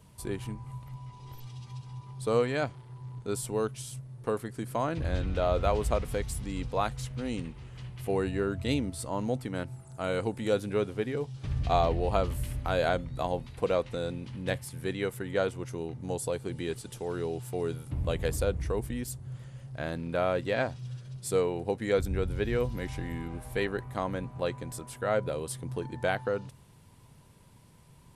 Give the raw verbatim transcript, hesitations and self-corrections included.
station. So yeah, this works perfectly fine, and uh, that was how to fix the black screen for your games on Multiman. I hope you guys enjoyed the video. Uh, we'll have I, I I'll put out the next video for you guys, which will most likely be a tutorial for, like I said, trophies. And uh, yeah, so hope you guys enjoyed the video. Make sure you favorite, comment, like, and subscribe. That was completely background.